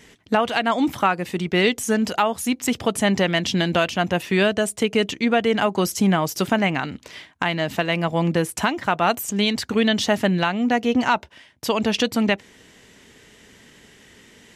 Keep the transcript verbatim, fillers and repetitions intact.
Laut einer Umfrage für die Bild sind auch siebzig Prozent der Menschen in Deutschland dafür, das Ticket über den August hinaus zu verlängern. Eine Verlängerung des Tankrabatts lehnt Grünen-Chefin Lang dagegen ab. Zur Unterstützung der